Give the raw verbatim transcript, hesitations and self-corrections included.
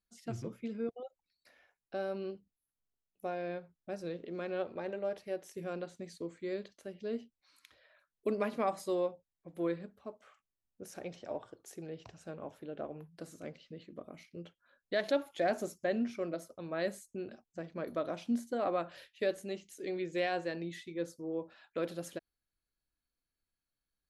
ich das so Mhm. viel höre. Ähm, weil, weiß ich nicht, meine, meine Leute jetzt, die hören das nicht so viel tatsächlich. Und manchmal auch so, obwohl Hip-Hop ist eigentlich auch ziemlich, das hören auch viele darum, das ist eigentlich nicht überraschend. Ja, ich glaube, Jazz ist Ben schon das am meisten, sag ich mal, überraschendste, aber ich höre jetzt nichts irgendwie sehr, sehr Nischiges, wo Leute das